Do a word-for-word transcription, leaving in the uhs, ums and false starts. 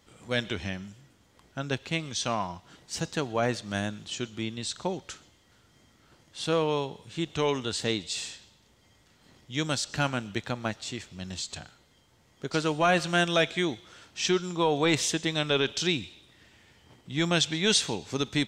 went to him, and the king saw such a wise man should be in his court. So he told the sage, you must come and become my chief minister, because a wise man like you shouldn't go away sitting under a tree. You must be useful for the people.